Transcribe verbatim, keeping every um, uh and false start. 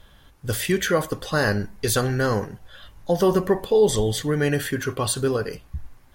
The future of the plan is unknown, although the proposals remain a future possibility.